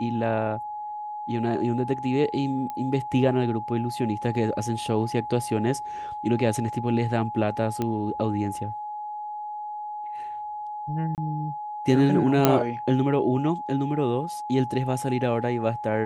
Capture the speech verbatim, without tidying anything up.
y la y, una, y un detective in- investigan al grupo de ilusionistas que hacen shows y actuaciones y lo que hacen es tipo les dan plata a su audiencia. Mm, creo que Tienen nunca una, vi. el número uno, el número dos y el tres va a salir ahora y va a estar